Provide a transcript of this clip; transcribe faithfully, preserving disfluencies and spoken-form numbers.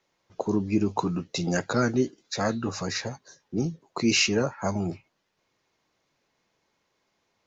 Ku rubyiruko dutinya kandi icyadufasha ni ukwishyira hamwe.